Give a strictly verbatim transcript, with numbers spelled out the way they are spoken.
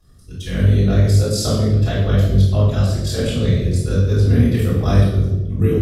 the journey. And I guess that's something to take away from this podcast exceptionally, is that there's many different ways with real